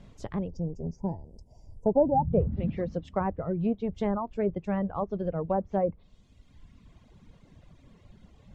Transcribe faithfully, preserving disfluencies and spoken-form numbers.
to Anything in Trend. For further updates, make sure to subscribe to our YouTube channel, Trade the Trend. Also visit our website,